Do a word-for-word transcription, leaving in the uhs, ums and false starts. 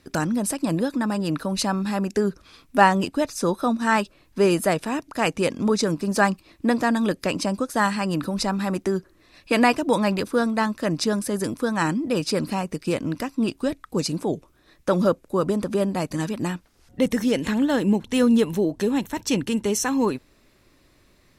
toán ngân sách nhà nước năm hai nghìn không trăm hai mươi tư và Nghị quyết số không hai về giải pháp cải thiện môi trường kinh doanh, nâng cao năng lực cạnh tranh quốc gia hai nghìn không trăm hai mươi tư. Hiện nay các bộ ngành địa phương đang khẩn trương xây dựng phương án để triển khai thực hiện các nghị quyết của chính phủ. Tổng hợp của biên tập viên Đài Tiếng nói Việt Nam. Để thực hiện thắng lợi mục tiêu nhiệm vụ kế hoạch phát triển kinh tế xã hội